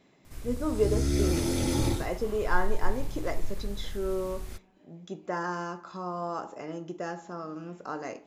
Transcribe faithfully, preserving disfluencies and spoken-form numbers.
there's no weirdest thing but actually I only I only keep like searching through guitar chords and then guitar songs or like